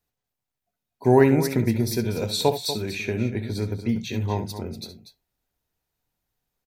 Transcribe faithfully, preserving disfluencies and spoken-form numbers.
Groins can be considered a soft solution because of the beach enhancement.